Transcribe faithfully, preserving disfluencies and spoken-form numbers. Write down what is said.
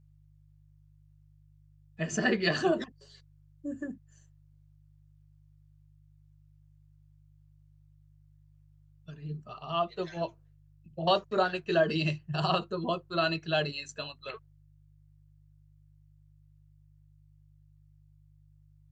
ऐसा है क्या? अरे वाह, आप तो बहुत बहुत पुराने खिलाड़ी हैं। आप तो बहुत पुराने खिलाड़ी हैं इसका मतलब।